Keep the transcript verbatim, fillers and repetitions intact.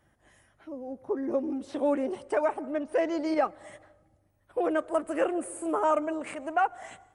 وكلهم مشغولين، حتى واحد ما مسالي ليا، وانا طلبت غير نص نهار من الخدمه